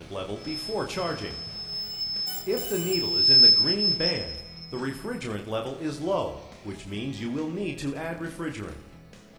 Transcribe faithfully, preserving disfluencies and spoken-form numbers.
level before charging. If the needle is in the green band, the refrigerant level is low, which means you will need to add refrigerant.